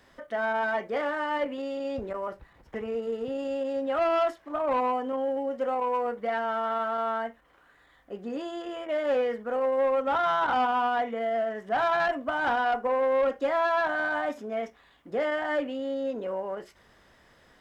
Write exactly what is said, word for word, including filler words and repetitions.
Viņus skriņos plonu drobēr, gīres brolāles darba gotesnes deviņus.